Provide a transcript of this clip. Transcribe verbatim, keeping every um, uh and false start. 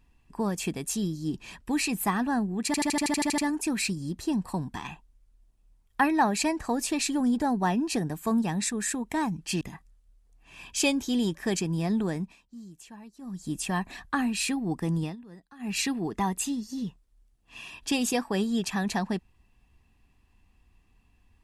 过去的记忆不是杂乱无章，就是一片空白，而老山头却是用一段完整的枫杨树树干制的，身体里刻着年轮，一圈又一圈，二十五个年轮，二十五道记忆。这些回忆常常会